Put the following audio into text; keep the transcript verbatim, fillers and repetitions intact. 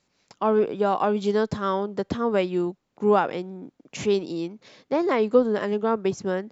ori~ your original town the town where you grew up and train in then like you go to the underground basement